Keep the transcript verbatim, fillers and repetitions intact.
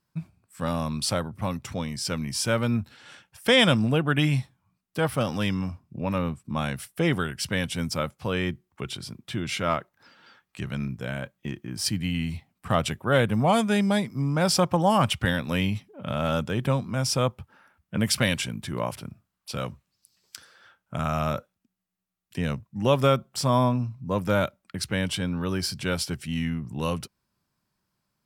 from Cyberpunk twenty seventy-seven. Phantom Liberty, definitely one of my favorite expansions I've played, which isn't too a shock given that it is C D Projekt Red. And while they might mess up a launch, apparently, uh, they don't mess up an expansion too often. So, uh, you know, love that song, love that expansion. Really suggest if you loved